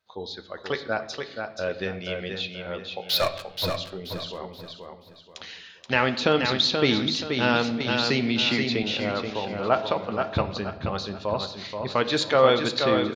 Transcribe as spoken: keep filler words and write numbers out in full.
Of course, if I click that, click that, uh, then the image uh, pops up, pops up screen as well. As well. Now, in terms now, of speed, speed um, you've um, seen me shooting uh, from the laptop, and that comes in nice and fast. If I just go over to